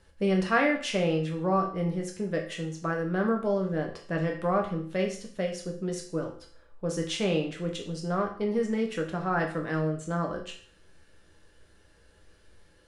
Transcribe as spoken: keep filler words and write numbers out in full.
The entire change wrought in his convictions by the memorable event that had brought him face to face with Miss Gwilt was a change which it was not in his nature to hide from Allan's knowledge.